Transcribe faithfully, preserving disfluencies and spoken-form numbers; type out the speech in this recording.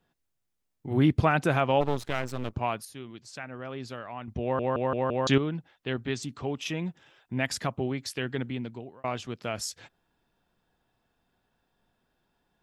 We plan to have all those guys on the pod soon. With Santorellis are on board or, or, or, or soon. They're busy coaching. Next couple of weeks, they're going to be in the garage with us.